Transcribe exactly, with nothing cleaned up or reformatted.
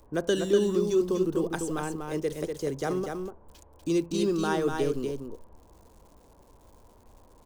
natal lewru jiwtondu dow asman e nder feccere jamma ina tiimi maayo deeƴngo